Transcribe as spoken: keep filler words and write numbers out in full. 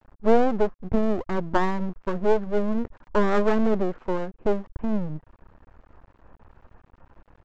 Will this be a balm for his wound or a remedy for his pain?